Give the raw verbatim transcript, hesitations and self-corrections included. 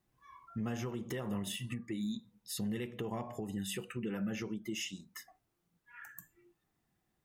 Majoritaire dans le sud du pays, son électorat provient surtout de la majorité chiite.